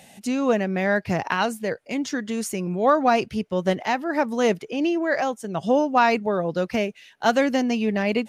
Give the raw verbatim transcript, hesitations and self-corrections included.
do in America as they're introducing more white people than ever have lived anywhere else in the whole wide world, okay, other than the United